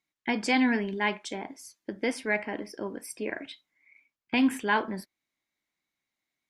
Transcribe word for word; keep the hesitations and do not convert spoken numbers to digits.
I generally like jazz, but this record is oversteered. Thanks loudness